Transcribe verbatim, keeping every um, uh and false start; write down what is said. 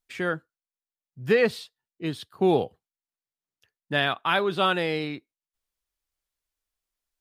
Sure. This is cool. Now, I was on a